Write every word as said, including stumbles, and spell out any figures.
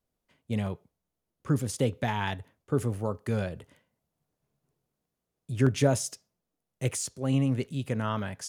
you know, proof of stake bad, proof of work good. You're just explaining the economics